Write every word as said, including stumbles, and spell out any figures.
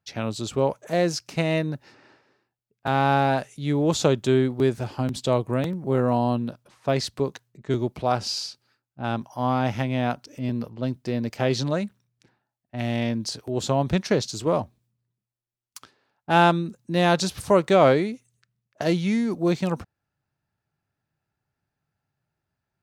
channels as well, as can uh, you also do with Homestyle Green. We're on Facebook, Google Plus. Um, I hang out in LinkedIn occasionally, and also on Pinterest as well. Um, now, just before I go, are you working on a